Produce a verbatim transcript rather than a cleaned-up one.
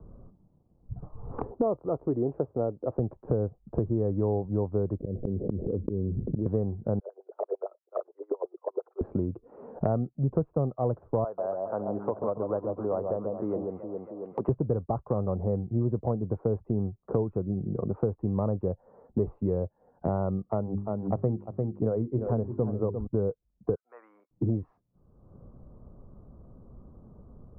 No, that's really interesting. I, I think to to hear your your verdict on things of being within and having that, that view on, on the Swiss league. Um, you touched on Alex Frey there, and you're talking about the red and blue identity, and, and just a bit of background on him. He was appointed the first team coach, or the, you know, the first team manager this year, um, and and I think I think you know it, it kind of sums up that that maybe he's